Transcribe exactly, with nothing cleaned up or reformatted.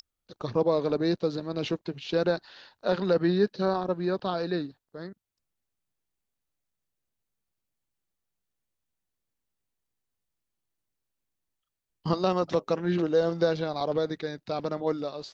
الكهرباء أغلبيتها زي ما أنا شفت في الشارع، أغلبيتها عربيات عائلية، فاهم. والله ما تفكرنيش بالأيام دي، عشان العربية دي كانت تعبانة مولة أصلا.